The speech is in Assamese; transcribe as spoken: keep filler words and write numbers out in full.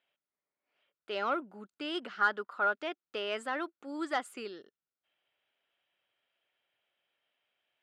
তেওঁৰ গোটেই ঘাঁডোখৰতে তেজ আৰু পুজ আছিল।